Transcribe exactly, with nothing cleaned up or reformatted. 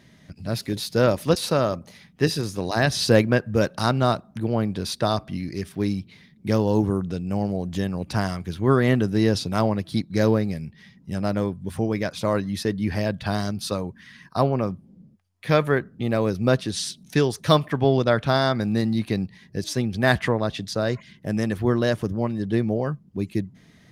That's good stuff. Let's, uh, this is the last segment, but I'm not going to stop you if we go over the normal general time, because we're into this and I want to keep going. And, you know, and I know before we got started, you said you had time. So I want to cover it, you know, as much as feels comfortable with our time. And then you can, it seems natural, I should say. And then if we're left with wanting to do more, we could